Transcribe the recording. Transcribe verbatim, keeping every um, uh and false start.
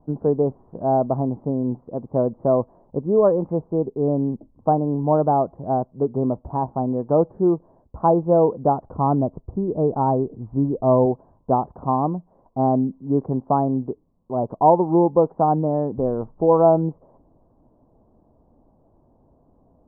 for this uh, behind-the-scenes episode. So if you are interested in finding more about uh, the game of Pathfinder, go to paizo dot com. That's P A I Z O dot com, and you can find like all the rule books on there. There are forums.